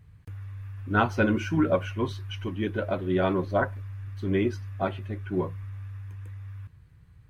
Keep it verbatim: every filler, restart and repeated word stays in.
Nach seinem Schulabschluss studierte Adriano Sack zunächst Architektur.